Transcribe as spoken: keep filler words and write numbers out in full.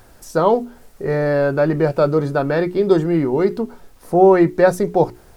é, da Libertadores da América em dois mil e oito. Foi peça importante